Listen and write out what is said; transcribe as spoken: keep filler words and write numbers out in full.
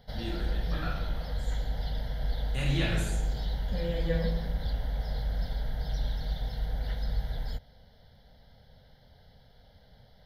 vive con átomos. ¿Qué harías? ¿Qué haría yo?